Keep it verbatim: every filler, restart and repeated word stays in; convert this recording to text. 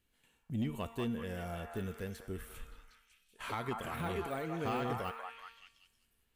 Min livret, den er, den er dansk bøf. Hakkedrenge. Hakkedrenge. Hakkedrenge.